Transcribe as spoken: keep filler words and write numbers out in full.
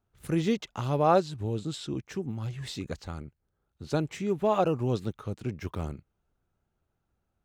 فرٛجچ آواز بوزنہٕ سۭتۍ چھُ مایوٗسی گژھان، زن چھُ یہِ وارٕ روزنہٕ خٲطرٕ جُکان۔